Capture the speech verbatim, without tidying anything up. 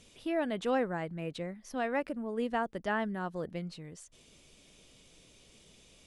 Here on a joyride, Major, so I reckon we'll leave out the dime novel adventures.